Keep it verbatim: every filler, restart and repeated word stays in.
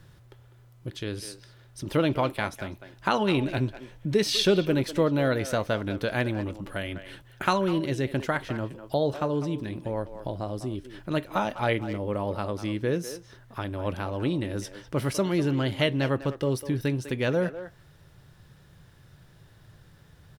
which is some thrilling podcasting. Halloween, and this should have been extraordinarily self-evident to anyone with a brain. Halloween is a contraction of All Hallows Evening, or All Hallows Eve. And like, I, I know what All Hallows Eve is. I know what Halloween is. But for some reason, my head never put those two things together.